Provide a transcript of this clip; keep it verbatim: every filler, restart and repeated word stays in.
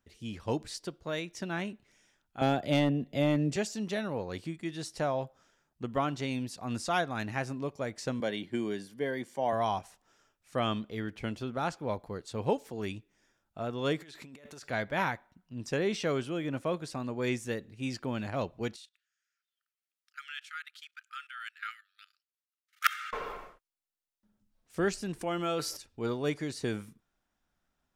he hopes to play tonight. Uh, and and just in general, like you could just tell LeBron James on the sideline hasn't looked like somebody who is very far off from a return to the basketball court. So hopefully uh, the Lakers can get this guy back. And today's show is really going to focus on the ways that he's going to help, which I'm going to try to keep it under an hour long. First and foremost, where the Lakers have